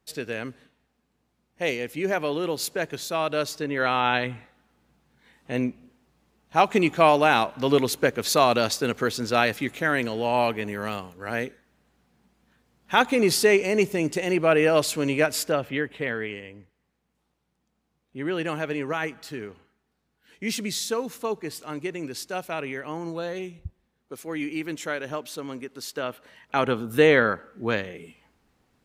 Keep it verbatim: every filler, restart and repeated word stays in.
to them, hey, if you have a little speck of sawdust in your eye, and how can you call out the little speck of sawdust in a person's eye if you're carrying a log in your own, right? How can you say anything to anybody else when you got stuff you're carrying? You really don't have any right to. You should be so focused on getting the stuff out of your own way before you even try to help someone get the stuff out of their way.